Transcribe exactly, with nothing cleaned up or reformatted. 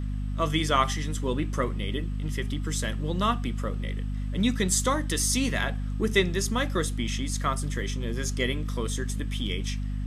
of these oxygens will be protonated and fifty percent will not be protonated. And you can start to see that within this microspecies concentration as it's getting closer to the pH